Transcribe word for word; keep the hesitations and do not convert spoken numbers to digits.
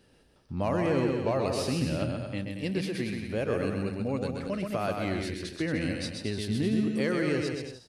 Mario Barlacina, an industry veteran with more than twenty-five years experience, is new areas